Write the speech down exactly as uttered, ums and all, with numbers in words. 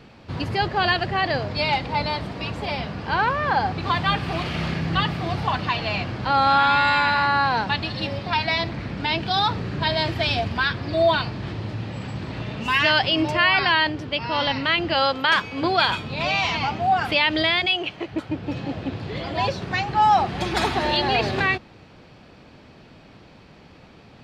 You still call avocado? Yeah, Thailand speaks it. Oh. Because not food, not food for Thailand. Oh. Uh, but if Thailand mango, Thailand say ma muang. Ma so in muang. Thailand they call uh. a mango ma mua. Yeah, ma muang. See, I'm learning. English mango. English mango.